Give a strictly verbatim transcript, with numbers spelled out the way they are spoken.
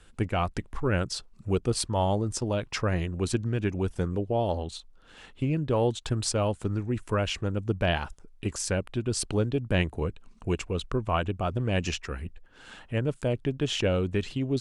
The Gothic prince, with a small and select train, was admitted within the walls. He indulged himself in the refreshment of the bath, accepted a splendid banquet, which was provided by the magistrate, and affected to show that he was